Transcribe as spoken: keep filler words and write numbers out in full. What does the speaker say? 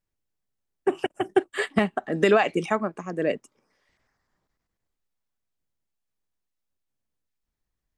دلوقتي الحكم بتاعها دلوقتي.